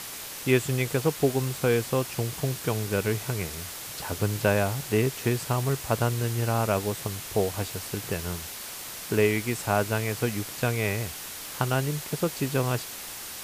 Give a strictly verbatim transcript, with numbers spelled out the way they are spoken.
예수님께서 복음서에서 중풍병자를 향해 작은 자야 내 죄사함을 받았느니라 라고 선포하셨을 때는 레위기 사 장에서 육 장에 하나님께서 지정하신